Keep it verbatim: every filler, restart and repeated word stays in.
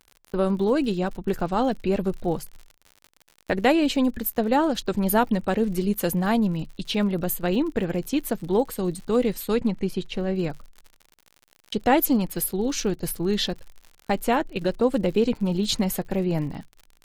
В своем блоге я опубликовала первый пост. Тогда я еще не представляла, что внезапный порыв делиться знаниями и чем-либо своим превратится в блог с аудиторией в сотни тысяч человек. Читательницы слушают и слышат, хотят и готовы доверить мне личное сокровенное.